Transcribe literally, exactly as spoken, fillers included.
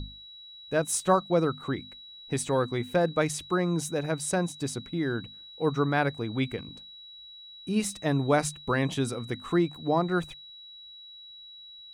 That's Starkweather Creek, historically fed by springs that have since disappeared or dramatically weakened. East and west branches of the creek wander through